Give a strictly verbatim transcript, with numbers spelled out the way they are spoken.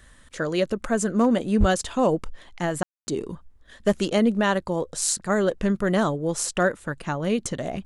Surely at the present moment you must hope, as I do, that the enigmatical Scarlet Pimpernel will start for Calais today.